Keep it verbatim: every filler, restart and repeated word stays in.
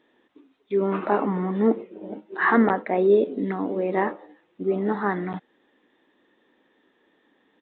yumva umuntu ahamagaye nowela ngwino hano